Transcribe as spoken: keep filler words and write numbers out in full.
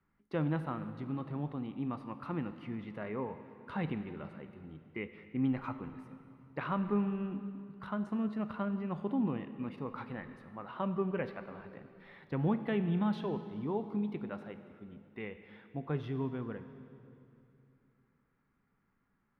じゃあ皆さん自分の手元に今その亀の旧字体を書いてみてくださいっていうふうに言ってでみんな書くんですよ。で半分そのうちの漢字のほとんどの人が書けないんですよ。まだ半分ぐらいしか頭に入ってない。じゃあもう一回見ましょうってよく見てくださいっていうふうに言ってもう一回じゅうごびょうぐらい